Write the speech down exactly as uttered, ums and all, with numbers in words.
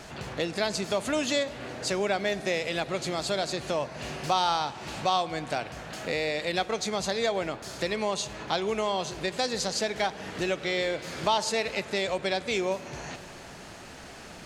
El tránsito fluye, seguramente en las próximas horas esto va, va a aumentar. Eh, en la próxima salida, bueno, tenemos algunos detalles acerca de lo que va a ser este operativo.